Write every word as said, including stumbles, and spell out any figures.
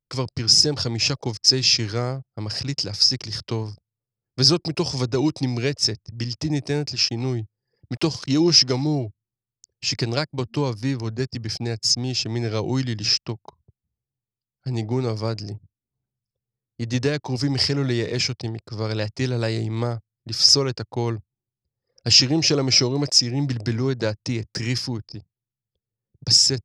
כבר פרסם חמישה קובצי שירה המחליט להפסיק לכתוב. וזאת מתוך ודאות נמרצת, בלתי ניתנת לשינוי, מתוך ייאוש גמור, שכן רק באותו אביב הודיתי בפני עצמי שמין ראוי לי לשתוק. הניגון עבד לי. ידידיי הקרובים החלו לייאש אותי מכבר, להטיל עליי אימה, לפסול את הכל. השירים של המשוררים הצעירים בלבלו את דעתי, הטריפו אותי. בסתר,